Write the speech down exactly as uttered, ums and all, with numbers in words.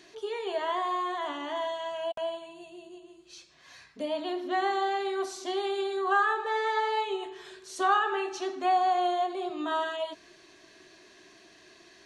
Dele veio, sim, o amém, somente dele mais.